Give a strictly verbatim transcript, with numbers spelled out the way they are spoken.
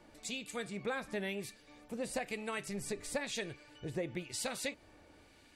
T twenty Blastenings for the second night in succession as they beat Sussex